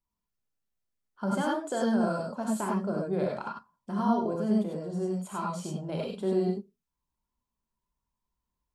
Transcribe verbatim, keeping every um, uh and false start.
好像真的快三个月吧。然后我真的觉得就是超心累，就是